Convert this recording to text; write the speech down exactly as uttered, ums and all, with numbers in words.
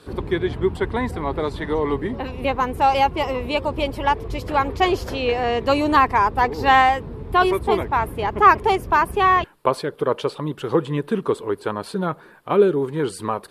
To kiedyś był przekleństwem, a teraz się go lubi? Wie pan co, ja w wieku pięciu lat czyściłam części do Junaka, także to jest, to jest pasja. Tak, to jest pasja. Pasja, która czasami przechodzi nie tylko z ojca na syna, ale również z matki